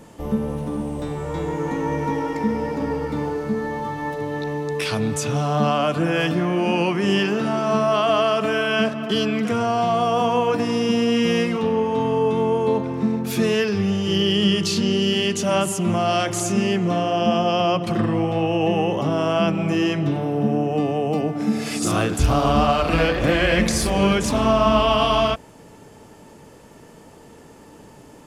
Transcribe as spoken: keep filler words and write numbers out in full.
Cantare jubilare in gaudio felicitas maxima pro animo saltare exultare